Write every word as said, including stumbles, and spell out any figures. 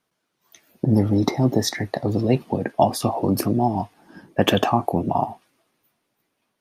The retail district of Lakewood also holds a mall, the Chautauqua Mall.